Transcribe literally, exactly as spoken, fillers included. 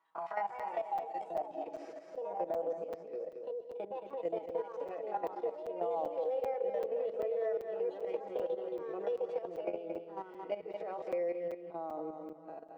I have to say that you know what to do it. And it's later, later, they say wonderful things, David Charles Berry, um,